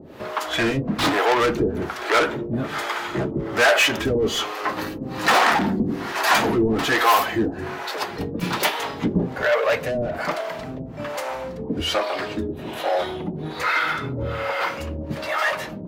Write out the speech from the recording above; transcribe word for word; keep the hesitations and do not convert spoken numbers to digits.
See? See, hold right there. Got it? Yeah. That should tell us what we want to take off here. Grab it like that. There's something that you can fall.